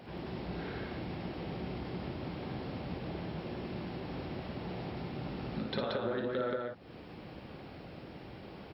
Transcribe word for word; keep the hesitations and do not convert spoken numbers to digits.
Ta right back.